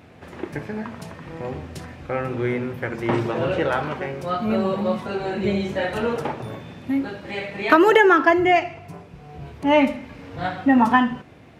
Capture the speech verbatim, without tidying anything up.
Oke lah. Oh, kalau nungguin Ferdi bangun sih lama kayaknya. Waktu waktu di step lu teriak-teriak. Kamu udah makan, Dek? Hei, udah makan?